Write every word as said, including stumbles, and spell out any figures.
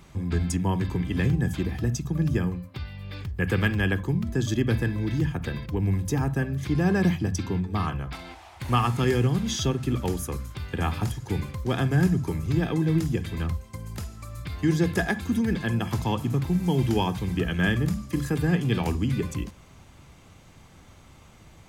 بانضمامكم إلينا في رحلتكم اليوم. نتمنى لكم تجربة مريحة وممتعة خلال رحلتكم معنا. مع طيران الشرق الأوسط، راحتكم وأمانكم هي أولويتنا. يرجى التأكد من أن حقائبكم موضوعة بأمان في الخزائن العلوية.